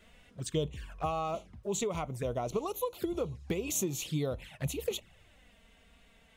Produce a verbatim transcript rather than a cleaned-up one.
That's good. Uh, we'll see what happens there, guys. But let's look through the bases here and see if there's